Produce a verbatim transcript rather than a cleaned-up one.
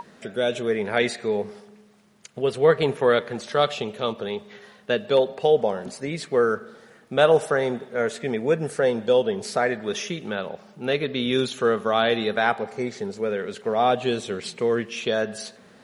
after graduating high school, was working for a construction company that built pole barns. These were metal framed, or excuse me, wooden framed buildings sided with sheet metal. And they could be used for a variety of applications, whether it was garages or storage sheds,